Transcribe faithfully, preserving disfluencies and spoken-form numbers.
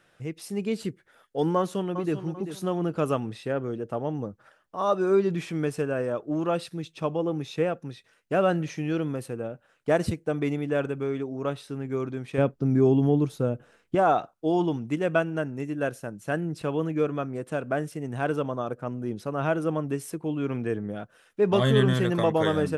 Hepsini geçip ondan sonra bir de hukuk sınavını kazanmış ya böyle, tamam mı? Abi öyle düşün mesela ya. Uğraşmış, çabalamış, şey yapmış. Ya ben düşünüyorum mesela. Gerçekten benim ileride böyle uğraştığını gördüğüm, şey yaptığım bir oğlum olursa, ya oğlum dile benden ne dilersen. Senin çabanı görmem yeter. Ben senin her zaman arkandayım. Sana her zaman destek oluyorum derim ya. Ve Aynen bakıyorum öyle senin kanka babana ya. mesela.